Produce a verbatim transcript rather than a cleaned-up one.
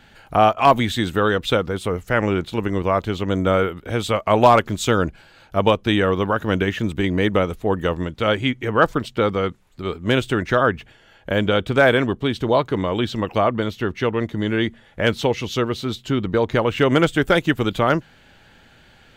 uh, obviously is very upset. There's a family that's living with autism and uh, has a, a lot of concern about the uh, the recommendations being made by the Ford government. Uh, he, he referenced uh, the, the minister in charge, and uh, to that end, we're pleased to welcome uh, Lisa MacLeod, Minister of Children, Community and Social Services, to the Bill Kelly Show. Minister, thank you for the time.